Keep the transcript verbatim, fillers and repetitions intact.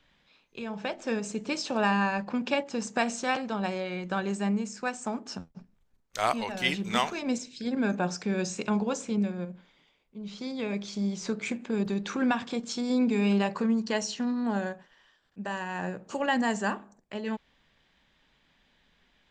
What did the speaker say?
Et en fait, euh, c'était sur la conquête spatiale dans les, dans les années soixante. Ah, Et ok, euh, j'ai non. beaucoup aimé ce film parce que c'est, en gros, c'est une, une fille euh, qui s'occupe de tout le marketing et la communication euh, bah, pour la NASA. Elle est